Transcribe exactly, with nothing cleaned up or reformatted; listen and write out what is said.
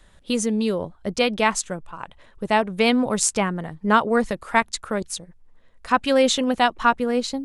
He's a mule, a dead gastropod, without vim or stamina, not worth a cracked kreutzer. Copulation without population?